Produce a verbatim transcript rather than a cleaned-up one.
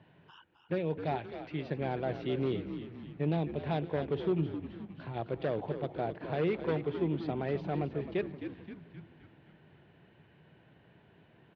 ในโอกาสที่สง่าราศีนี้ในนามประธานกองประชุมข้าพเจ้าขอประกาศไขกองประชุมสมัยสามัญที่เจ็ด